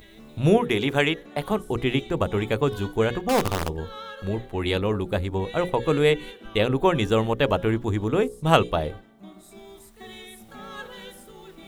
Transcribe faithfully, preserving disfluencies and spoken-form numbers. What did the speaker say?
মোৰ ডেলিভাৰীত এখন অতিৰিক্ত বাতৰি কাকত যোগ কৰাটো বৰ ভাল হ'ব। মোৰ পৰিয়ালৰ লোক আহিব আৰু সকলোৱে তেওঁলোকৰ নিজৰ মতে বাতৰি পঢ়িবলৈ ভাল পায়।